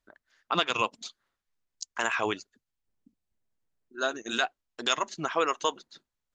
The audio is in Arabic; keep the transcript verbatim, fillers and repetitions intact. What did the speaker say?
انا جربت. انا حاولت. لا لا، جربت ان احاول ارتبط.